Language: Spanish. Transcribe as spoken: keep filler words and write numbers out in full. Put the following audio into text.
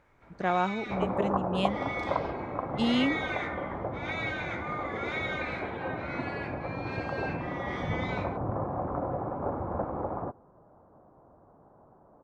un trabajo, un emprendimiento. Y